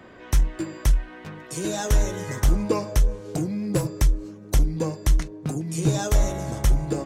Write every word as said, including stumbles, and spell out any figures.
Yeah, well, Kumba, Kumba, Kumba, Kumba. Yeah, well.